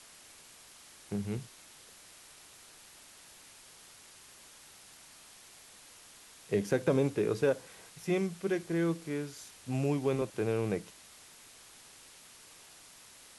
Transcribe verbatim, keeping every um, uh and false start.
Mhm. Exactamente, o sea, siempre creo que es muy bueno tener un equipo